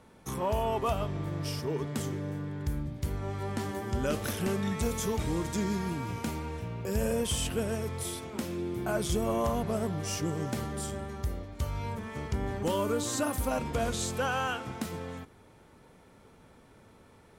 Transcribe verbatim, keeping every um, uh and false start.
خوابم شد لبخند تو بردی، عشقت عذابم شد. بار سفر بستم